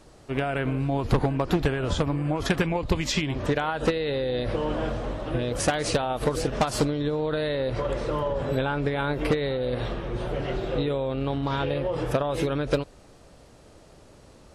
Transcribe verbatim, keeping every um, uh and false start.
Gare molto combattute, vedo, sono, siete molto vicini. Tirate, eh, Xaix ha forse il passo migliore, Melandri anche, io non male, però sicuramente non